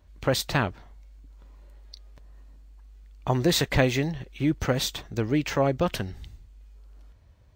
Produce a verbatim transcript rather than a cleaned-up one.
press tab. On this occasion you pressed the retry button.